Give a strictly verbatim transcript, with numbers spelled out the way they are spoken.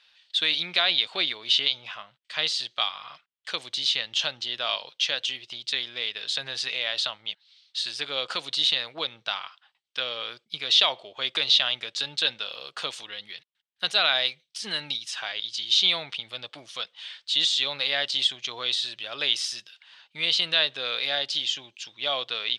所以应该也会有一些银行开始把客服机器人串接到 ChatGPT 这一类的生成式 A I 上面，使这个客服机器人问答的一个效果会更像一个真正的客服人员。那再来智能理财以及信用评分的部分，其实使用的 A I 技术就会是比较类似的，因为现在的 A I 技术主要的一